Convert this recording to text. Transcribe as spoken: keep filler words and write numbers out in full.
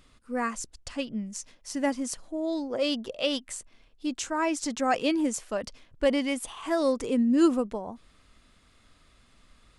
grasp tightens so that his whole leg aches. He tries to draw in his foot, but it is held immovable.